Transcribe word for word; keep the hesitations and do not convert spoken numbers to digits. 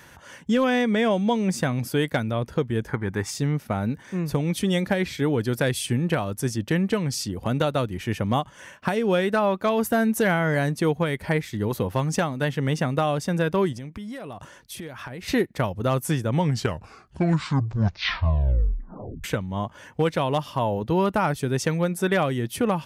因为没有梦想，所以感到特别特别的心烦。从去年开始，我就在寻找自己真正喜欢的到底是什么，还以为到高三自然而然就会开始有所方向，但是没想到现在都已经毕业了，却还是找不到自己的梦想，都是不巧。什么？我找了好多大学的相关资料，也去了